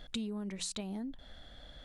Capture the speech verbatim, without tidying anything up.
Do you understand?